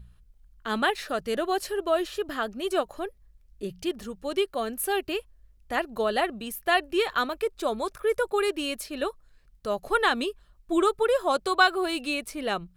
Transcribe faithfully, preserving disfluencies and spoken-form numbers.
আমার সতেরো বছর বয়সী ভাগ্নি যখন একটি ধ্রুপদী কন্সার্টে তার গলার বিস্তার দিয়ে আমাকে চমৎকৃত করে দিয়েছিল তখন আমি পুরোপুরি হতবাক হয়ে গিয়েছিলাম।